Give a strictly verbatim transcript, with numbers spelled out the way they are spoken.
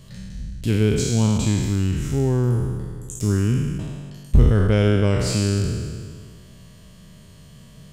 Give it one, two, three, four, three. Put our battery box here.